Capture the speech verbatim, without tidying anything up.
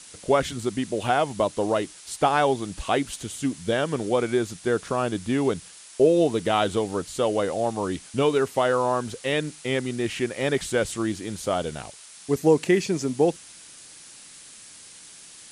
questions that people have about the right styles and types to suit them and what it is that they're trying to do. And all of the guys over at Selway Armory know their firearms and ammunition and accessories inside and out. With locations in both